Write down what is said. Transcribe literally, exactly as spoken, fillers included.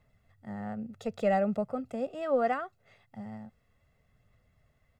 eh, chiacchierare un po' con te. E ora eh,